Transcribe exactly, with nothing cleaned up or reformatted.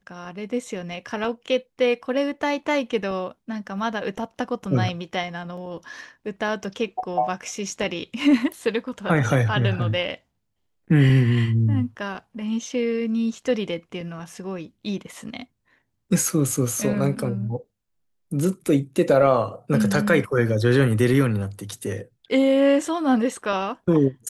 かあれですよね、カラオケってこれ歌いたいけど、なんかまだ歌ったことうん。ないみたいなのを歌うと結構爆死したりすることはいはい私あるはいはい。ので、うんうんなんか練習に一人でっていうのはすごいいいですね。うん。そうそううそう。なんかんもう、ずっと言ってたら、うん。なんかうんうん。高い声が徐々に出るようになってきて、えー、そうなんですか？そう